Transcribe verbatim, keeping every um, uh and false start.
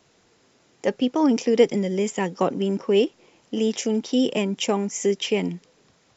The People included in The list Are Godwin Koay Lee Choon Kee and Chong Tze Chien